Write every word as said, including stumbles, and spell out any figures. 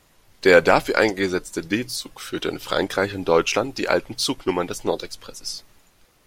Der dafür eingesetzte D-Zug führte in Frankreich und Deutschland die alten Zugnummern des Nordexpresses.